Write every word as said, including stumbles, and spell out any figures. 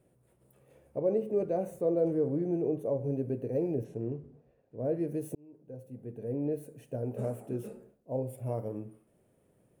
Aber nicht nur das, sondern wir rühmen uns auch in den Bedrängnissen, weil wir wissen, dass die Bedrängnis standhaftes Ausharren